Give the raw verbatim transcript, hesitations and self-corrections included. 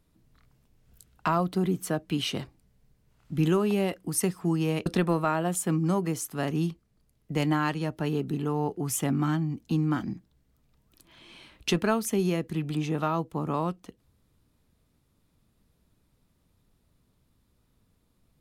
Avtorica piše: Bilo je vse huje, potrebovala sem mnoge stvari, denarja pa je bilo vse manj in manj. Čeprav se je približeval porod,